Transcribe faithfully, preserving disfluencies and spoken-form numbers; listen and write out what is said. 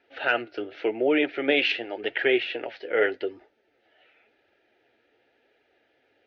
Hampton for more information on the creation of the earldom.